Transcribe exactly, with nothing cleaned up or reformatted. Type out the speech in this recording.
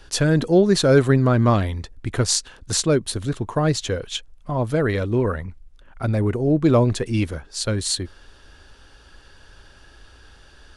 turned all this over in my mind because the slopes of Little Christchurch are very alluring, and they would all belong to Eva so soon.